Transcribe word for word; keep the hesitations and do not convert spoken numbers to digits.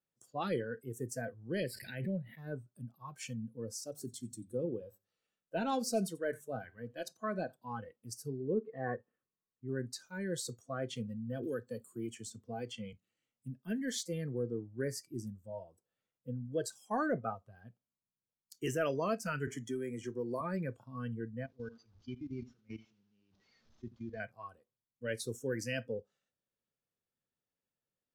supplier, if it's at risk, I don't have an option or a substitute to go with, that all of a sudden is a red flag, right? That's part of that audit, is to look at your entire supply chain, the network that creates your supply chain, and understand where the risk is involved. And what's hard about that is that a lot of times what you're doing is you're relying upon your network to give you the information you need to do that audit, right? So for example,